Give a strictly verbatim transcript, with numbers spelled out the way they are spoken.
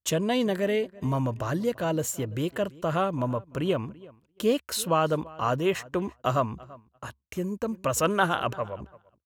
चेन्नैनगरे मम बाल्यकालस्य बेकर्तः मम प्रियं केक् स्वादम् आदेष्टुम् अहम् अत्यन्तं प्रसन्नः अभवम्।